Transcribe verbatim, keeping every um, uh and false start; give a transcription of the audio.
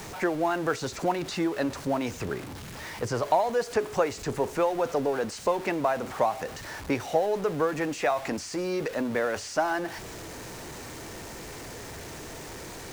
chapter one, verses twenty-two and twenty-three. It says, all this took place to fulfill what the Lord had spoken by the prophet. Behold, the virgin shall conceive and bear a son,